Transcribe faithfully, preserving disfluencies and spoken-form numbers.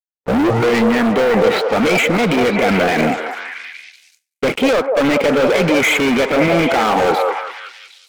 Könnyen dolgoztam, és megérdemlem. De ki adta neked az egészséget a munkához?